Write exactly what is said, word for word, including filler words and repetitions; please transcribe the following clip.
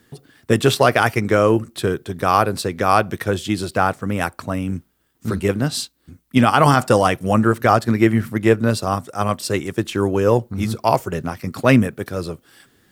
That just like I can go to, to God and say, God, because Jesus died for me, I claim forgiveness. Mm-hmm. You know, I don't have to like wonder if God's going to give you forgiveness. I don't have to say if it's your will. Mm-hmm. He's offered it and I can claim it because of